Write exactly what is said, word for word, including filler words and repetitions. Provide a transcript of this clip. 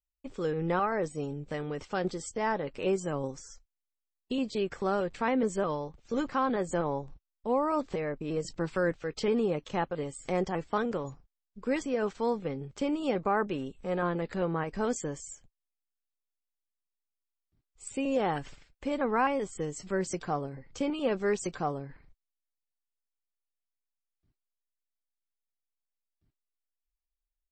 flunarizine than with fungistatic azoles, for example clotrimazole, fluconazole. Oral therapy is preferred for Tinea capitis, antifungal, Griseofulvin, Tinea barbae, and onychomycosis. Cf. Pityriasis versicolor, Tinea versicolor.